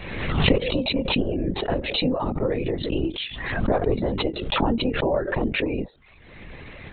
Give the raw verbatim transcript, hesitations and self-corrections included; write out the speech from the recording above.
fifty-two teams of two operators each represented twenty-four countries.